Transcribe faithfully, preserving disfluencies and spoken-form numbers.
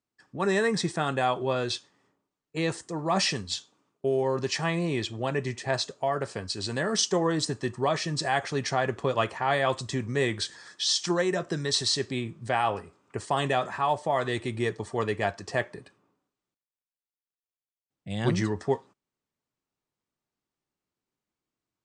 One of the other things he found out was if the Russians or the Chinese wanted to test our defenses, and there are stories that the Russians actually tried to put like high altitude MiGs straight up the Mississippi Valley to find out how far they could get before they got detected. And would you report?